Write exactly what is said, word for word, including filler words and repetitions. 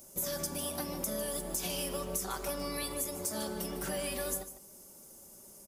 Tucked me under the table, talking rings and talking cradles.